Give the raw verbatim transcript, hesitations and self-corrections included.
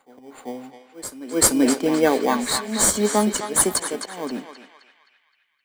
佛佛为什么为什么一定要往生西方解释这个道理？